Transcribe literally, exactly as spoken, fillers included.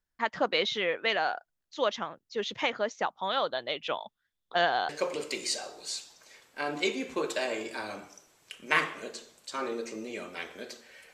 它特别是为了做成就是配合小朋友的那种呃 a couple of D cells and if you put a um, magnet tiny little neo magnet